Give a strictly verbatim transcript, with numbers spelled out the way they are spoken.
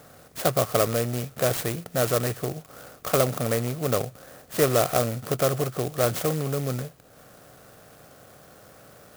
साफा खालामनायनि गासै नाजानायखौ खालामखांनायनि उनाव जेब्ला आं फोथारफोरखौ रानस्राव नुनो मोनो